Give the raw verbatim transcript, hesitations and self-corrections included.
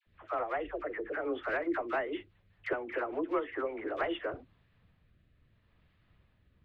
Fala baixo perquè tenen un salari tan baix que, que la mútua si doni la baixa